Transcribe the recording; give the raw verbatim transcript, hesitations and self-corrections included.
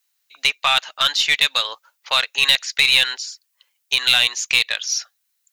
the path unsuitable for inexperienced inline skaters.